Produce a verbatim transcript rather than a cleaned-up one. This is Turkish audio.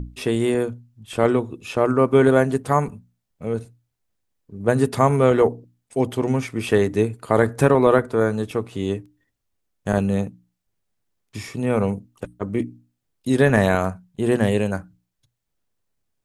Şeyi Sherlock Sherlock böyle bence tam, evet, bence tam böyle oturmuş bir şeydi. Karakter olarak da bence çok iyi. Yani düşünüyorum. Ya bir Irene ya. Irene Irene.